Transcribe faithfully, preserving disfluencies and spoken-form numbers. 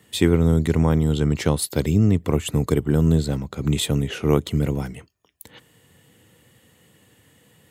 Северную Германию замечал старинный, прочно укрепленный замок, обнесенный широкими рвами.